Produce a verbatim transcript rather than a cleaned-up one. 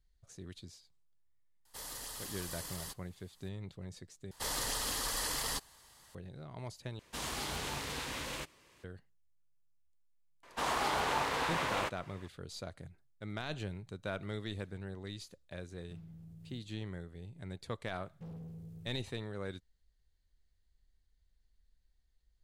which is, what year did that come out? twenty fifteen, twenty sixteen? Almost ten years. Think about that movie for a second. Imagine that that movie had been released as a P G movie and they took out anything related